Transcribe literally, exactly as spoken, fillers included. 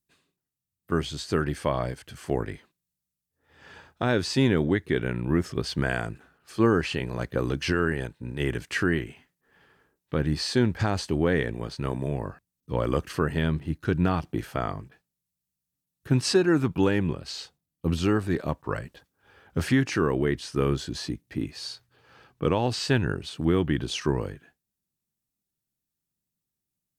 Verses thirty-five to forty. I have seen a wicked and ruthless man, flourishing like a luxuriant native tree. But he soon passed away and was no more. Though I looked for him, he could not be found. Consider the blameless, observe the upright. A future awaits those who seek peace, but all sinners will be destroyed.